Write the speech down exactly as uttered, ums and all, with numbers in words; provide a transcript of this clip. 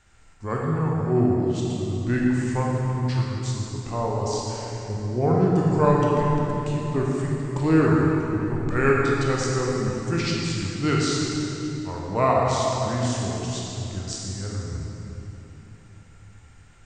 That now holds to the big front entrance of the palace, and warning the crowd to keep their feet clear and prepared to test out the efficiency of this, our last resource against the enemy.